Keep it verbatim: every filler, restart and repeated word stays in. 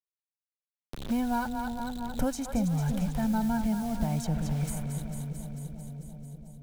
目は閉じても開けたままでも大丈夫です。